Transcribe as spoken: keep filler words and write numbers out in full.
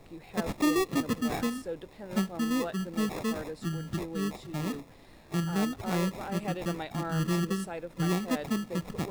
you have been in the past. So depending upon what the makeup artists were doing to you. Um, I, I had it on my arms and the side of my head. They put